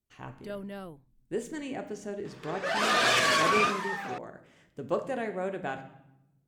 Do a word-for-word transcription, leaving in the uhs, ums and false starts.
happier. Don't know. This mini episode is brought to you by Better Than Before, the book that I wrote about